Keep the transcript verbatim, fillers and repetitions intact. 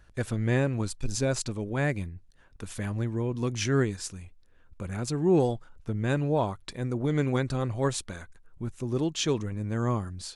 If a man was possessed of a wagon, the family rode luxuriously, but as a rule the men walked and the women went on horseback with the little children in their arms.